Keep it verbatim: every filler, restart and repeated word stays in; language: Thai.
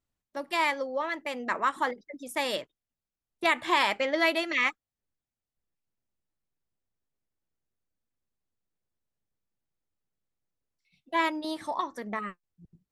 แล้วแกรู้ว่ามันเป็นแบบว่าคอลเลคชันพิเศษอย่าแถไปเรื่อยได้ไหมแบรนด์นี้เขาออกจะดัง